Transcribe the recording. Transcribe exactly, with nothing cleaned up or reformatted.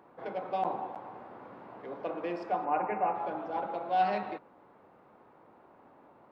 करता हूं कि उत्तर प्रदेश का मार्केट आपका इंतजार कर रहा है कि